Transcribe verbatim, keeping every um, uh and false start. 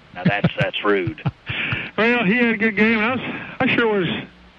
Now that's that's rude. Well, he had a good game. I was, I sure was